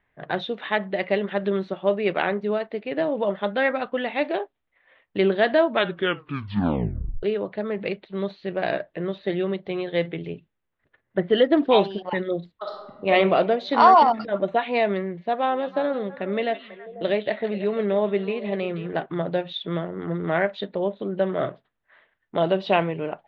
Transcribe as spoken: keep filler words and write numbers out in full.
اشوف حد، اكلم حد من صحابي يبقى عندي وقت كده، وابقى محضره بقى كل حاجه للغدا، وبعد كده ابتدي ايه واكمل بقيه النص بقى، النص اليوم التاني لغايه بالليل. بس لازم فاصل في ايوه. النص، يعني ما اقدرش ان انا اه. مثلا ابقى صاحيه من سبعة مثلا ومكمله لغايه اخر اليوم ان هو بالليل هنام، لا ما اقدرش، ما ما ما اعرفش التواصل ده، ما ما اقدرش اعمله، لا.